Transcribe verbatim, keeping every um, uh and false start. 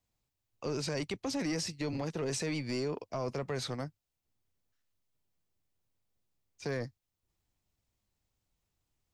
O sea, ¿y qué pasaría si yo muestro ese video a otra persona? Sí.